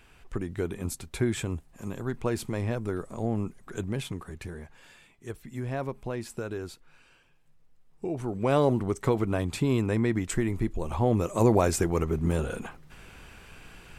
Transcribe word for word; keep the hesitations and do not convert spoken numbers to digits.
pretty good institution, and every place may have their own admission criteria. If you have a place that is overwhelmed with COVID nineteen, they may be treating people at home that otherwise they would have admitted.